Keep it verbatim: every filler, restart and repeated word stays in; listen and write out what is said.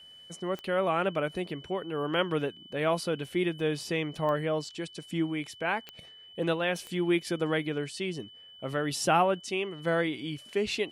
North Carolina, but I think important to remember that they also defeated those same Tar Heels just a few weeks back in the last few weeks of the regular season. A very solid team, a very efficient